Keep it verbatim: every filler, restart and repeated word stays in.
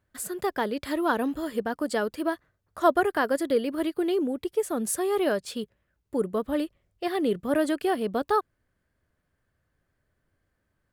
ଆସନ୍ତାକାଲିଠାରୁ ଆରମ୍ଭ ହେବାକୁ ଯାଉଥିବା ଖବରକାଗଜ ଡେଲିଭରୀକୁ ନେଇ ମୁଁ ଟିକେ ସଂଶୟରେ ଅଛି। ପୂର୍ବଭଳି ଏହା ନିର୍ଭରଯୋଗ୍ୟ ହେବ ତ?